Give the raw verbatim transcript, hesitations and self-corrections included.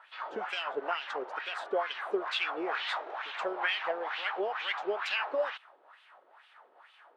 two thousand nine, so it's the best start in thirteen years. Return man, Derek Brightwell breaks one tackle.